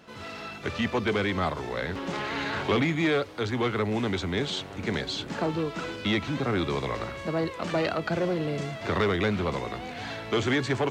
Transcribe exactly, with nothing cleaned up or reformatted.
Aquí pot haver-hi marro, eh? La Lídia es diu Agramunt, a més a més. I què més? Calduc. I a quin carrer viu de Badalona? De Vall... al carrer Bailén. Carrer Bailén de Badalona. Doncs aviam si a força